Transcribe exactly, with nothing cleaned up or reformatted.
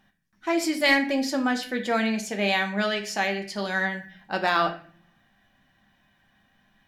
Hi, Suzanne. Thanks so much for joining us today. I'm really excited to learn about